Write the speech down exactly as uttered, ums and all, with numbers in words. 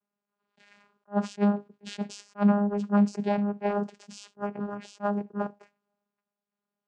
Also, the ship's funnel was once again rebuilt to support a more solid look.